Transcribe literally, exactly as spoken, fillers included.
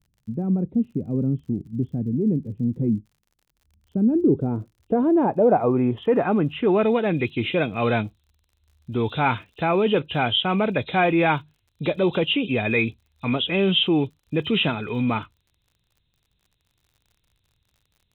damar kashe aurensu bisa dalilin ƙashin kai. Sannan doka ta hana ɗaura aure sai da amincewar waɗanda ke shirin auren. Doka ta wajabta samar da kariya ga ɗaukacin iyalai a matsayinsu na tushen al'umma.